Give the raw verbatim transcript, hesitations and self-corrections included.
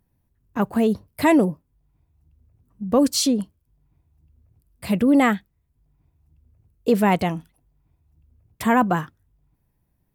akwai Kano, Bauchi, Kaduna, Ibadan, Taraba,